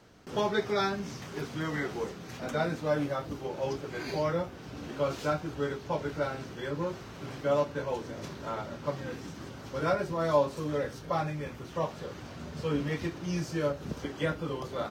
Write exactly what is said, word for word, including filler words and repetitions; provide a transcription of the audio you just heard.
Public lands is where we're going, and that is why we have to go out a bit further, because that is where the public land is available to develop the housing uh, communities. But that is why also we're expanding the infrastructure, so we make it easier to get to those lands.